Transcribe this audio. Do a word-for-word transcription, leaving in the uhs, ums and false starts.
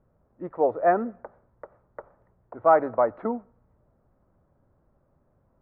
equals n divided by two.